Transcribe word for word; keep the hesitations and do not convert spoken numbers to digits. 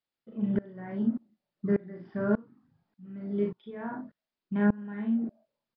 In the line, the reserve militia, never mind